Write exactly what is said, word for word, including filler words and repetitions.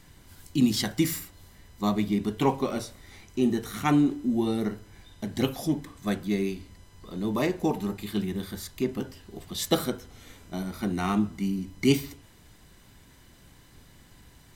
inisiatief waarby jy betrokke is, en dit gaan oor 'n drukgroep wat jy nou baie kort drukkie gelede geskep het, of gestig het, uh, genaamd die Death